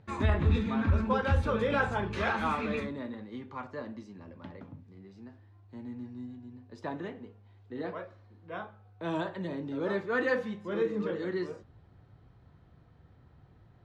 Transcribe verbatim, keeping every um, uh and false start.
ስኳዳቸው ሌላ ታሪክ ያ እኔ እኔ እኔ ይሄ ፓርት እንደዚህ ይላል ማለት ነው እንደዚህና እኔ እኔ እኔ እስቲ አንድ ላይ ነኝ ለያ ዳ እ እኔ እንዴ ወደ ወደ ፊት ወደ ወደ